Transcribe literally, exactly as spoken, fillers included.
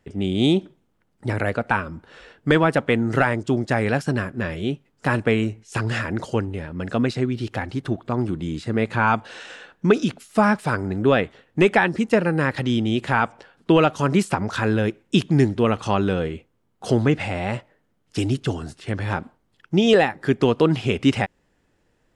นี้อย่างไรก็ตามไม่ว่าจะเป็นแรงจูงใจลักษณะไหนการไปสังหารคนเนี่ยมันก็ไม่ใช่วิธีการที่ถูกต้องอยู่ดีใช่ไหมครับไม่อีกฝากฝั่งหนึ่งด้วยในการพิจารณาคดีนี้ครับตัวละครที่สำคัญเลยอีกหนึ่งตัวละครเลยคงไม่แพ้เจนนี่โจนส์ใช่ไหมครับนี่แหละคือตัวต้นเหตุที่แท้